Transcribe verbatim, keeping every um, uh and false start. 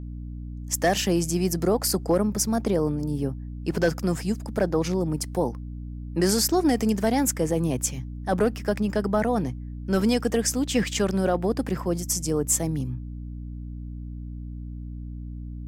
Старшая из девиц Брок с укором посмотрела на нее и, подоткнув юбку, продолжила мыть пол. Безусловно, это не дворянское занятие, а Броки как-никак бароны, но в некоторых случаях черную работу приходится делать самим.